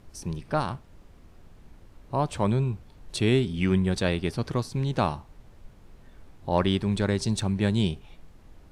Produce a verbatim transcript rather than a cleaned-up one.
습니까? 아, 저는 제 이웃 여자에게서 들었습니다. 어리둥절해진 전변이